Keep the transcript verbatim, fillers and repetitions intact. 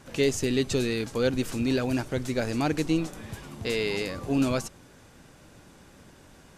que es el hecho de poder difundir las buenas prácticas de marketing. Eh, uno va